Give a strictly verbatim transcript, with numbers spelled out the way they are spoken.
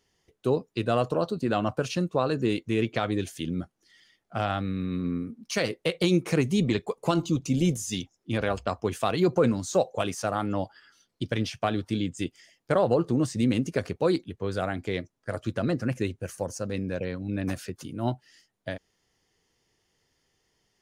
e dall'altro lato ti dà una percentuale dei, dei ricavi del film. Um, cioè è, è incredibile qu- quanti utilizzi in realtà puoi fare. Io poi non so quali saranno i principali utilizzi, però a volte uno si dimentica che poi li puoi usare anche gratuitamente, non è che devi per forza vendere un N F T, no? Eh,